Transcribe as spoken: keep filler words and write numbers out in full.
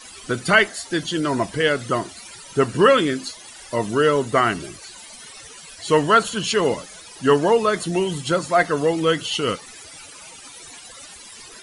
the tight stitching on a pair of dunks, the brilliance of real diamonds. So rest assured, your Rolex moves just like a Rolex should.